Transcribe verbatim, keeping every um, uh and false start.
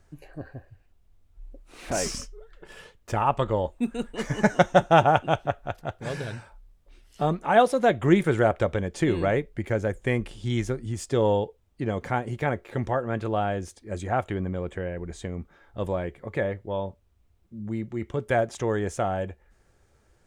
Right. Topical. Well done. Um, I also thought grief is wrapped up in it too, mm. right? Because I think he's he's still, you know, kind he kind of compartmentalized, as you have to in the military, I would assume, of like, okay, well, we we put that story aside.